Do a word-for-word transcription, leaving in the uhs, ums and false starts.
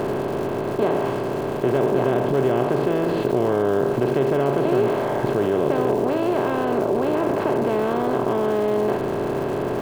Yes. Is that, yeah. That's where the office is, or the stateside office, or that's where you're located? So we, um, we have cut down on